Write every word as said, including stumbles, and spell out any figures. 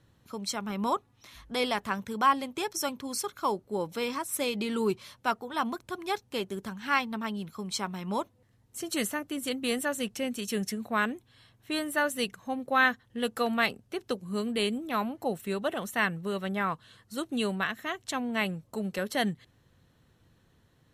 không trăm hai mươi mốt. Đây là tháng thứ ba liên tiếp doanh thu xuất khẩu của vê hát xê đi lùi và cũng là mức thấp nhất kể từ tháng hai năm hai nghìn không trăm hai mươi mốt. Xin chuyển sang tin diễn biến giao dịch trên thị trường chứng khoán. Phiên giao dịch hôm qua, lực cầu mạnh tiếp tục hướng đến nhóm cổ phiếu bất động sản vừa và nhỏ, giúp nhiều mã khác trong ngành cùng kéo trần.